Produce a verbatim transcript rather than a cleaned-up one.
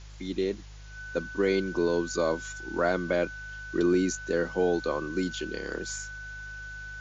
Defeated, the brain globes of Rambat release their hold on Legionnaires.